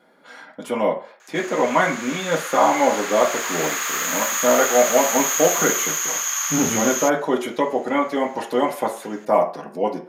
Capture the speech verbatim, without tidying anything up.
Znači ono, Theater of Mind nije samo zadatak voditelja. Ono što sam rekao, on, on pokreće to. Mm-hmm. On je taj koji će to pokrenuti, on, pošto je on facilitator, voditelj.